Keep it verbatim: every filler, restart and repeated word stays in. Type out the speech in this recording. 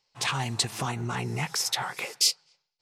Time to find my next target.